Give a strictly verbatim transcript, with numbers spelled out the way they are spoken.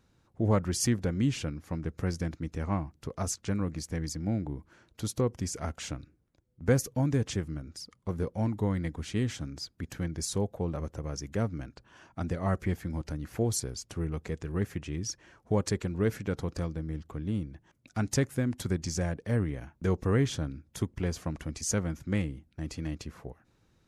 who had received a mission from the President Mitterrand to ask General Augustin Bizimungu to stop this action. Based on the achievements of the ongoing negotiations between the so-called Abatabazi government and the R P F Inkotanyi forces to relocate the refugees who had taken refuge at Hotel de Mille Collines and take them to the desired area, the operation took place from twenty-seventh May nineteen ninety-four.